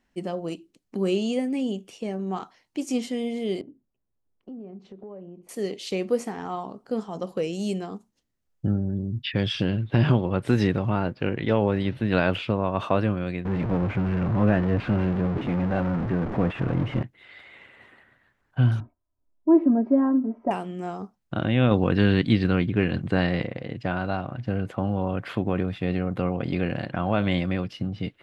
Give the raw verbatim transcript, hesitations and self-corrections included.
你的唯唯一的那一天嘛，毕竟生日一年只过一次，谁不想要更好的回忆呢？嗯，确实，但是我自己的话，就是要我以自己来说的话，好久没有给自己过过生日了。我感觉生日就平平淡淡的就过去了一天。嗯为什么这样子想呢？嗯，因为我就是一直都是一个人在加拿大嘛，就是从我出国留学就是都是我一个人，然后外面也没有亲戚，